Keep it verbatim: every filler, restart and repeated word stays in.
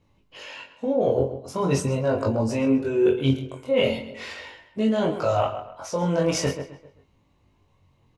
もう、そうですね、なんかもう全部行って、で、なんか、そんなにせ